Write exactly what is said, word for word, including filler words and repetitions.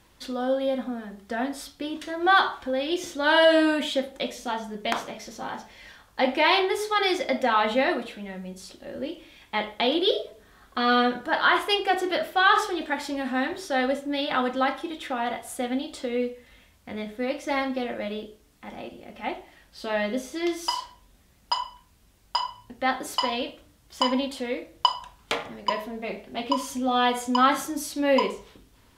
Slowly at home. Don't speed them up, please. Slow shift exercise is the best exercise. Again, this one is adagio, which we know means slowly, at eighty. Um, but I think that's a bit fast when you're practicing at home. So with me, I would like you to try it at seventy-two. And then for exam, get it ready at eighty, okay? So this is about the speed, seventy-two. And we go from the very, make your slides nice and smooth.